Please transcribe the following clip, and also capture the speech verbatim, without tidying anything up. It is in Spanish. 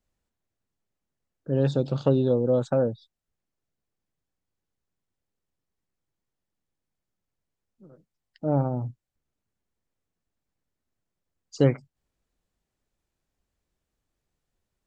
Pero eso, todo jodido, bro, ¿sabes? Ah, sí,